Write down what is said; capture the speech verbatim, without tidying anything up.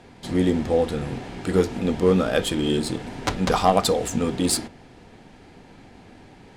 It's really important because the burner actually is in the heart of you know this